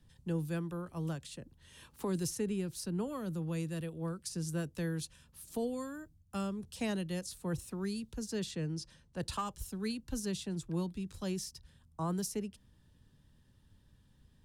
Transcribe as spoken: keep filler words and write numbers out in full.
November election. For the city of Sonora, the way that it works is that there's four um, candidates for three positions. The top three positions will be placed on the city